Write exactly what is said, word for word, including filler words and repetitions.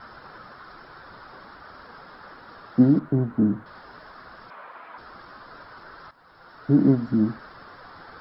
E E G E E G